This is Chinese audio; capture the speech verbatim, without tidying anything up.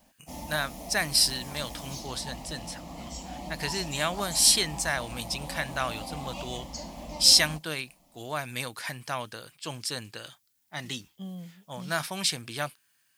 那暂时没有通过是很正常的。那可是你要问，现在我们已经看到有这么多相对国外没有看到的重症的案例，嗯，哦，那风险比较